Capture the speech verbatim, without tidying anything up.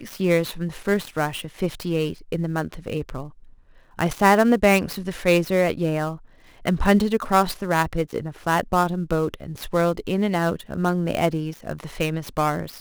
six years from the first rush of fifty-eight in the month of April. I sat on the banks of the Fraser at Yale, and punted across the rapids in a flat-bottomed boat and swirled in and out among the eddies of the famous bars.